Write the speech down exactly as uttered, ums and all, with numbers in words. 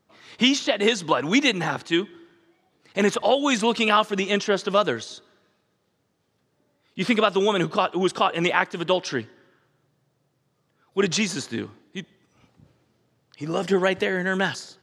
He shed his blood. We didn't have to. And it's always looking out for the interest of others. You think about the woman who, caught, who was caught in the act of adultery. What did Jesus do? He, he loved her right there in her mess.